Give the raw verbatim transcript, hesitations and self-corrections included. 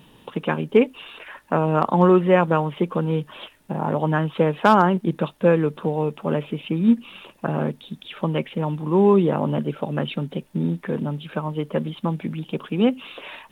précarité. Euh, en Lozère, ben, on sait qu'on est... Euh, alors on a un C F A, hein, et Purple pour, pour la C C I, euh, qui, qui font d'excellents boulots. Il y a, on a des formations techniques dans différents établissements publics et privés.